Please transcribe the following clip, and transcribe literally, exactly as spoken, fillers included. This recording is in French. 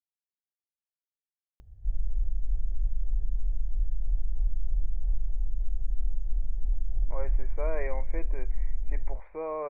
Ouais, c'est ça, et en fait, c'est pour ça